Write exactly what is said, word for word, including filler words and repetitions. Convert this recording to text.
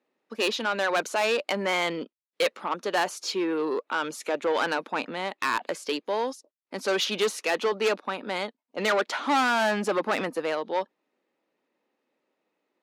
application on their website, and then it prompted us to um, schedule an appointment at a Staples. And so she just scheduled the appointment, and there were tons of appointments available.